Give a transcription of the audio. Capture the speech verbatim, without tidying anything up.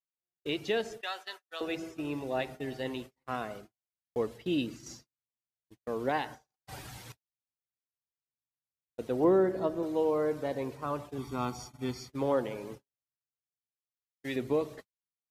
it just doesn't really seem like there's any time for peace and for rest. But the word of the Lord that encounters us this morning through the book